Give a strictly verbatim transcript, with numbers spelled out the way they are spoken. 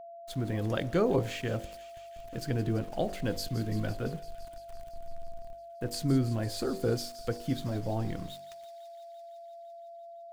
smoothing and let go of shift, it's going to do an alternate smoothing method that smooths my surface but keeps my volumes.